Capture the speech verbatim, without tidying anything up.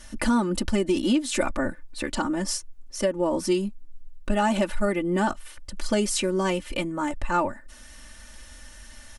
"Come to play the eavesdropper, Sir Thomas," said Wolsey, "but I have heard enough to place your life in my power."